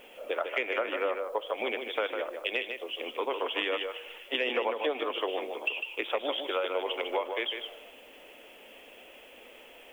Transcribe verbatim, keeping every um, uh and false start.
de la generalidad, cosa muy necesaria en estos y en todos los días, y la innovación de los segundos, esa búsqueda de nuevos lenguajes